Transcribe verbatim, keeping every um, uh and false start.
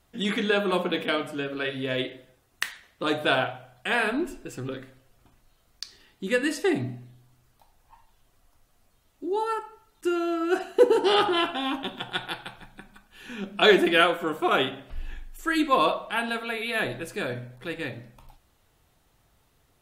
You can level up an account to level eighty-eight, like that. And, let's have a look. You get this thing. What the? I'm going to take it out for a fight. Free bot and level eighty-eight. Let's go. Play game.